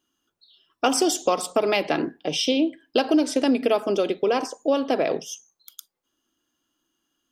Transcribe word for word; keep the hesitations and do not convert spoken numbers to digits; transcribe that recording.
Els seus ports permeten, així, la connexió de micròfons auriculars o altaveus.